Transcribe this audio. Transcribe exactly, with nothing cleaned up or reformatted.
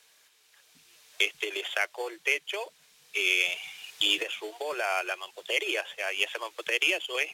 este, le sacó el techo eh, y derrumbó la, la mampostería, o sea, y esa mampostería eso es